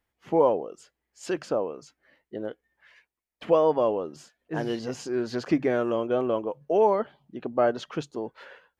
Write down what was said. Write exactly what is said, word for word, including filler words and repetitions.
four hours, six hours, you know, twelve hours, and it just it was just keep getting longer and longer. Or you could buy this crystal